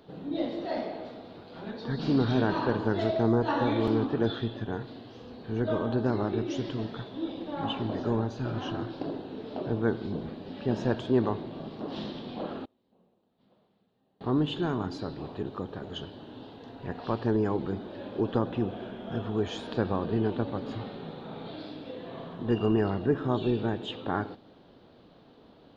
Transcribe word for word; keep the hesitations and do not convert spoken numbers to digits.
Taki ma charakter, że ta matka była na tyle chytra, że go oddała do przytułka dla świętego Łazarza. Piasecznie, bo pomyślała sobie tylko tak, że jak potem ją by utopił w łyżce wody, no to po co? By go miała wychowywać, pach.